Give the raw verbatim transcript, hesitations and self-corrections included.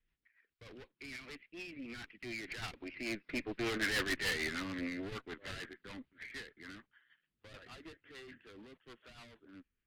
But, you know, it's easy not to do your job. We see people doing it every day, you know. I mean, you work with guys that don't do shit, you know. But I get paid to look for fouls and